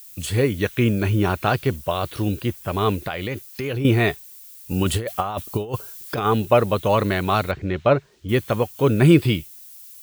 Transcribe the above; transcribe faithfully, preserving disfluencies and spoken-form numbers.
मुझे यकीन नहीं आता कि बाथरूम की तमाम टाइलें टेढ़ी हैं। मुझे आपको काम पर बतौर मेहमान रखने पर यह तवक्को नहीं थी।